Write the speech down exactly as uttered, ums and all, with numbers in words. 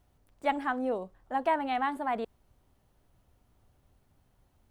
ยังทำอยู่แล้วแกเป็นไงบ้างสบายดี